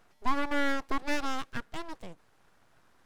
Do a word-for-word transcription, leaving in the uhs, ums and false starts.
devono tornare a Penitent.